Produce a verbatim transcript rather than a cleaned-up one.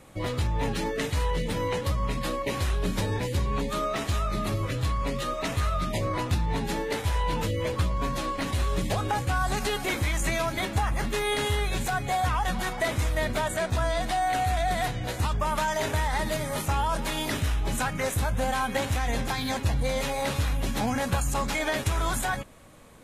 सदरां दे कर ताइयों ठे हुण दसो किवें जुड़ू सा